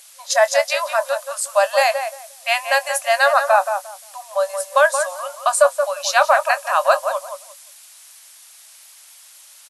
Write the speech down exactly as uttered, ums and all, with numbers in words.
मनशाचे जीव हातूंत घुस्पल्ले तेन्ना दिसलें ना म्हाका तूं मनीसपण सोडून असो पयशा फाटल्यान धांवत म्हूण.